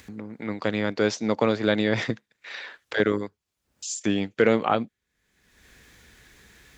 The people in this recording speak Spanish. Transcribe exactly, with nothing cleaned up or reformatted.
Nu- nunca he ido, entonces no conocí la nieve, pero sí, pero ah,